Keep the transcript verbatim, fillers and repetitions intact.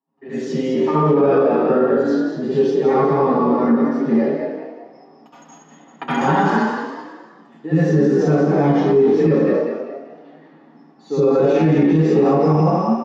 It's the hunger that burns, it's just the alcohol environment to get. Last, this is the stuff that actually is good. So that should be just the alcohol.